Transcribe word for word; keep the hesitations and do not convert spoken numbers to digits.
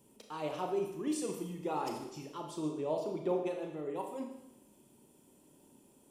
I have a threesome for you guys, which is absolutely awesome. We don't get them very often.